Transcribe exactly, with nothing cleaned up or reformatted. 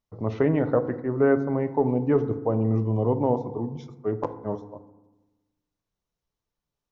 В отношениях Африка является маяком надежды в плане международного сотрудничества и партнерства.